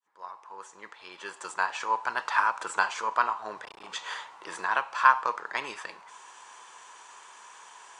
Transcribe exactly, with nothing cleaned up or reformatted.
blog post in your pages, does not show up on a tab, does not show up on a home page, is not a pop-up or anything.